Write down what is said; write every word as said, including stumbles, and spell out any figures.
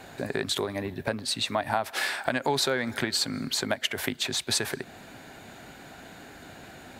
installing any dependencies you might have. And it also includes some, some extra features specifically